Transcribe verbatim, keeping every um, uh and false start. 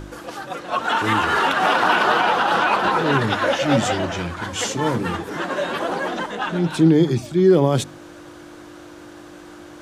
Oh, jeez, Jack, I'm sorry. nineteen eighty-three, the last